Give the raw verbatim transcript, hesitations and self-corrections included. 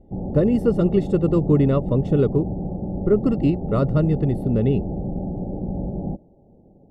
కనీస సంక్లిష్టతతో కూడిన ఫంక్షన్లకు ప్రకృతి ప్రాధాన్యతనిస్తుందని